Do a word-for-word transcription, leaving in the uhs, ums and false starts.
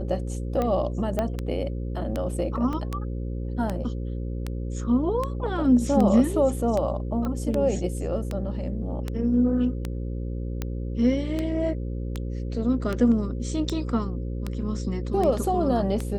たちと混ざってあの生活、はい、そうなんですね。そうそうそう、面白いですよ、その辺も。へえー、えー、ちょっとなんかでも親近感湧きますね、遠いそうとこそうろななんでです